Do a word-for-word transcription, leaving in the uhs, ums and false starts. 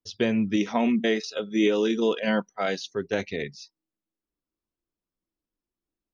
has been the home base of the illegal enterprise for decades.